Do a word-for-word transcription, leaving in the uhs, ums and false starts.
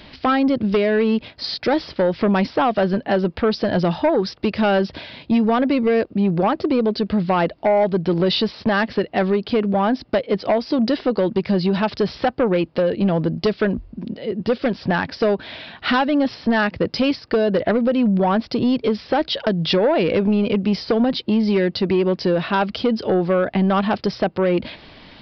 find it very stressful for myself as an as a person, as a host, because you want to be you want to be able to provide all the delicious snacks that every kid wants, but it's also difficult because you have to separate the you know the different different snacks. So having a snack that tastes good, that everybody wants to eat, is such a joy. I mean, it'd be so much easier to be able to have kids over and not have to separate